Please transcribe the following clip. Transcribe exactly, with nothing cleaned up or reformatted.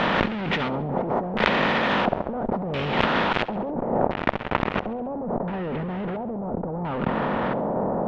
Hello, John, she said. Not today. I think I am almost tired, and I'd rather not go out.